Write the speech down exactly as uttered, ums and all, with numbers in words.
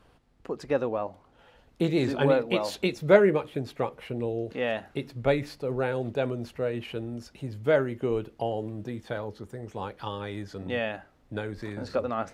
put together well? It is, it and it, well? it's it's very much instructional. Yeah. It's based around demonstrations. He's very good on details of things like eyes and yeah. noses. And it's got the nice